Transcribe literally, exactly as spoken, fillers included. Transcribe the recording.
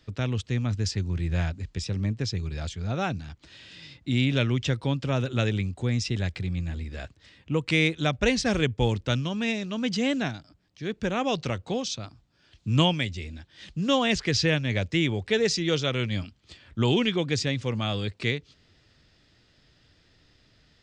tratar los temas de seguridad, especialmente seguridad ciudadana y la lucha contra la delincuencia y la criminalidad. Lo que la prensa reporta no me, no me llena. Yo esperaba otra cosa. No me llena. No es que sea negativo. ¿Qué decidió esa reunión? Lo único que se ha informado es que